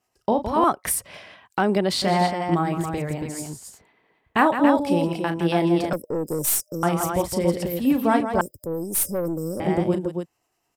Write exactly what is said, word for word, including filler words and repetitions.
or parks, I'm going to share my experience. Out walking at the end of August, I spotted a few ripe blackberries here and there in the wood.